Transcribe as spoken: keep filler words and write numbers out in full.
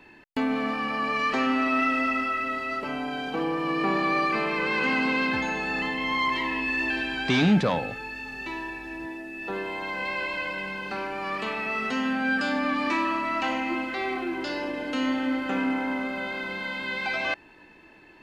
顶肘，